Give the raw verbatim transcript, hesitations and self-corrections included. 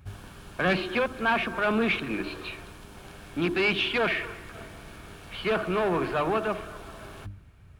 Растет наша промышленность. Не перечтешь всех новых заводов,